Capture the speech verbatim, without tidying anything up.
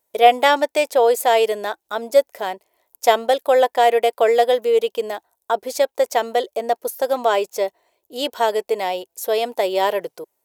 രണ്ടാമത്തെ ചോയ്സായിരുന്ന അംജദ് ഖാൻ, ചമ്പൽ കൊള്ളക്കാരുടെ കൊള്ളകൾ വിവരിക്കുന്ന അഭിഷപ്ത ചമ്പൽ എന്ന പുസ്തകം വായിച്ച് ഈ ഭാഗത്തിനായി സ്വയം തയ്യാറെടുത്തു.